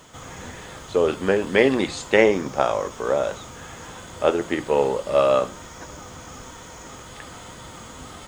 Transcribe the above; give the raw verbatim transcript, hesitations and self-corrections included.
So it's ma mainly staying power for us. Other people, uh,